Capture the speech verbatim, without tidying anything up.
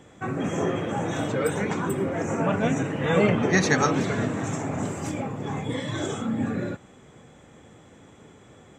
ये शेफाली